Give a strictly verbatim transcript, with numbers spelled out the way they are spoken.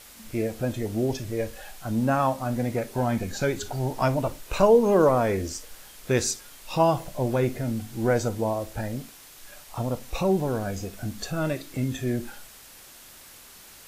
here, plenty of water here, and now I'm going to get grinding. So it's gr I want to pulverize this half-awakened reservoir of paint. I want to pulverize it and turn it into